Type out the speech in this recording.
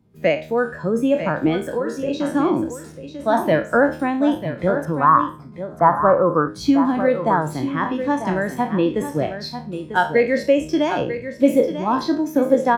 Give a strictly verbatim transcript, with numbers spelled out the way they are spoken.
for cozy apartments or spacious homes. Plus, they're earth-friendly and built to last. That's why over two hundred thousand happy customers have made the switch. Upgrade your space today. Visit washableSofas dot com.